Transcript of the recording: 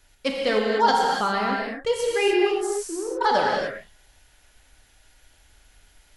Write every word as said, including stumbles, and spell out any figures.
If there was a fire, this rain would smother it.